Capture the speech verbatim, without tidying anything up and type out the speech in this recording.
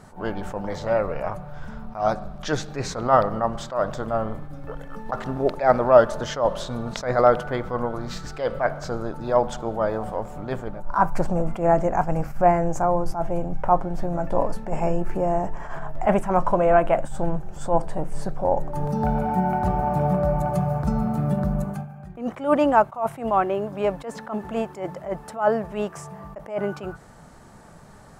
really from this area. Uh, just this alone, I'm starting to know, I can walk down the road to the shops and say hello to people and all this. Just get back to the, the old school way of, of living. I've just moved here, I didn't have any friends, I was having problems with my daughter's behaviour. Every time I come here I get some sort of support. Including our coffee morning, we have just completed a twelve weeks parenting.